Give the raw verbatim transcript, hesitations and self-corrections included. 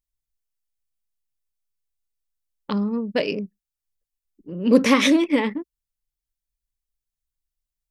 Ờ, vậy một tháng ấy hả?